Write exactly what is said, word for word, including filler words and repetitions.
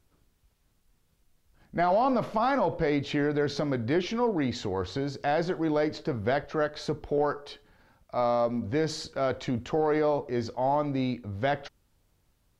Now on the final page here, there's some additional resources as it relates to Vectrex support. Um, this uh, tutorial is on the Vectrex